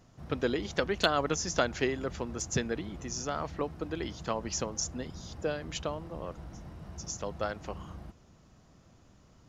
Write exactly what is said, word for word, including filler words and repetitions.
aufploppende Licht, aber ich glaube, das ist ein Fehler von der Szenerie. Dieses aufploppende Licht habe ich sonst nicht äh, im Standard. Es ist halt einfach